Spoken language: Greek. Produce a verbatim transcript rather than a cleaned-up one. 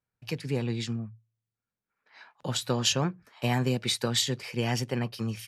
και του διαλογισμού. Ωστόσο, εάν διαπιστώσεις ότι χρειάζεται να κινηθείς